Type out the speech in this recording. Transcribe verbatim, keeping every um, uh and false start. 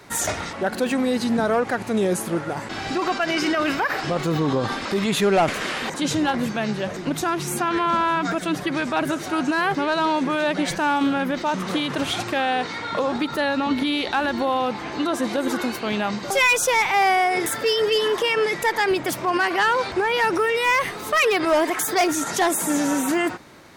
Jak ktoś umie jeździć na rolkach, to nie jest trudna. Długo pan jeździ na łyżwach? Bardzo długo. pięćdziesiąt lat. dziesięć lat już będzie. Uczyłam się sama, początki były bardzo trudne. No wiadomo, były jakieś tam wypadki, troszeczkę ubite nogi, ale było dosyć dobrze, to wspominam. Uczyłam się e, z pingwinkiem, tata mi też pomagał. No i ogólnie fajnie było tak spędzić czas z, z